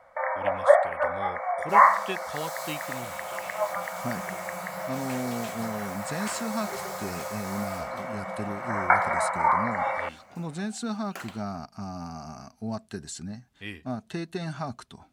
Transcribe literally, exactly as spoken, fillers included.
おりますけれども、これって変わっていくものですか？はい、あの全数把握って今やってるわけですけれども、はい、この全数把握があ終わってですね、ええまあ、定点把握と